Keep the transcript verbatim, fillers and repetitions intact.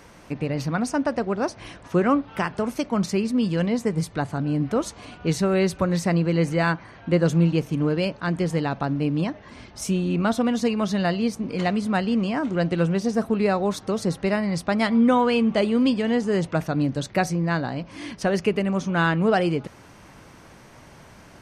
En Semana Santa, ¿te acuerdas? Fueron catorce coma seis millones de desplazamientos. Eso es ponerse a niveles ya de dos mil diecinueve, antes de la pandemia. Si más o menos seguimos en la, en la misma línea, durante los meses de julio y agosto se esperan en España noventa y un millones de desplazamientos. Casi nada, ¿eh? Sabes que tenemos una nueva ley de